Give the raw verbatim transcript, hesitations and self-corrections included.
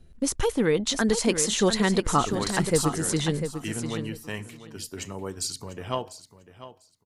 Miss Petheridge undertakes the shorthand department, I said with decision. Even when you think this, there's no way this is going to help,